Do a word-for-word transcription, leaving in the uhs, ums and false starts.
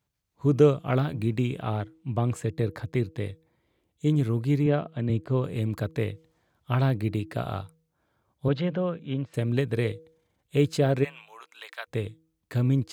ᱦᱩᱫᱟᱹ ᱟᱲᱟᱜ ᱜᱤᱰᱤ ᱟᱨ ᱵᱟᱝ ᱥᱮᱴᱮᱨ ᱠᱷᱟᱹᱛᱤᱨᱛᱮ ᱤᱧ ᱨᱩᱜᱤ ᱨᱮᱭᱟᱜ ᱟᱹᱱᱟᱹᱭᱠᱟᱹᱣ ᱮᱢ ᱠᱟᱛᱮ ᱟᱲᱟᱜ ᱜᱤᱰᱤ ᱠᱟᱜᱼᱟ ᱚᱡᱮᱫᱚ ᱤᱧ ᱥᱮᱢᱞᱮᱫ ᱨᱮ ᱮᱭᱤᱪ ᱟᱨ ᱨᱮᱱ ᱢᱩᱲᱩᱫ ᱞᱮᱠᱟᱛᱮ ᱠᱟᱹᱢᱤᱧ